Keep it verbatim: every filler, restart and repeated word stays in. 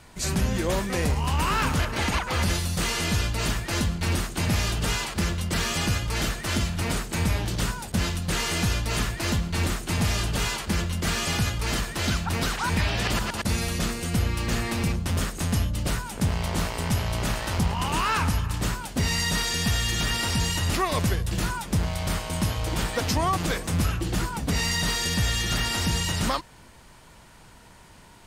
Hombre. Trumpet. The trumpet.